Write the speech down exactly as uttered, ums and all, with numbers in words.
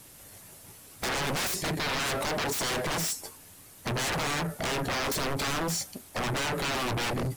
For this people were couple cyclists, a barber, airport sometimes, and a worker on a baby.